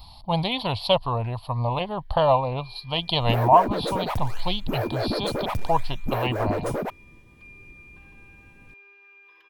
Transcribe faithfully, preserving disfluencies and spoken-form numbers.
When these are separated from the later parallels, they give a marvelously complete and consistent portrait of Abraham.